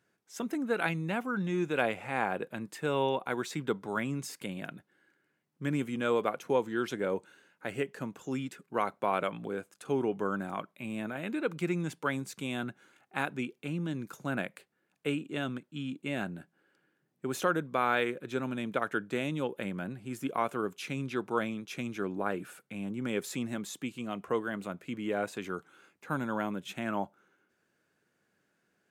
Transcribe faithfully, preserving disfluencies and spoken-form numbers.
something that I never knew that I had until I received a brain scan. Many of you know about twelve years ago, I hit complete rock bottom with total burnout, and I ended up getting this brain scan at the Amen Clinic, A M E N. It was started by a gentleman named Doctor Daniel Amen. He's the author of Change Your Brain, Change Your Life, and you may have seen him speaking on programs on P B S as you're turning around the channel.